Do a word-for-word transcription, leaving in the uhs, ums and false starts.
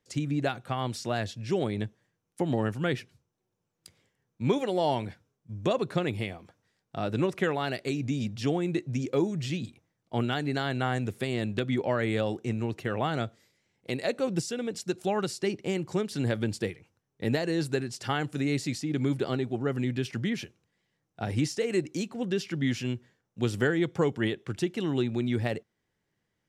tv.com slash join for more information. Moving along, Bubba Cunningham, uh, the North Carolina A D, joined the O G on ninety-nine point nine The Fan W R A L in North Carolina and echoed the sentiments that Florida State and Clemson have been stating, and that is that it's time for the A C C to move to unequal revenue distribution. Uh, he stated equal distribution was very appropriate, particularly when you had